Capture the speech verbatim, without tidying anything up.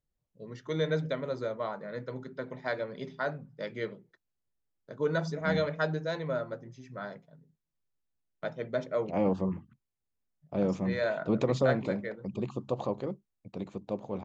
ومش كل الناس بتعملها زي بعض، يعني انت ممكن تاكل حاجة من ايد حد تعجبك، تاكل نفس الحاجة مم. من حد تاني ما, ما تمشيش معاك يعني، ما تحبهاش قوي. ايوه فاهم. ايوه اصل فاهم. هي طب انت مفيش مثلا انت اكلة انت كده. أنت ليك في الطبخ وكده؟ انت ليك في الطبخ